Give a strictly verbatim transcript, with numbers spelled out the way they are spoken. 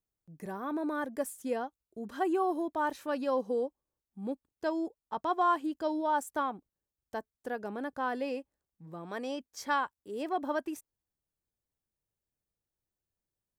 ग्राममार्गस्य उभयोः पार्श्वयोः मुक्तौ अपवाहिकौ आस्ताम्, तत्र गमनकाले वमनेच्छा एव भवति।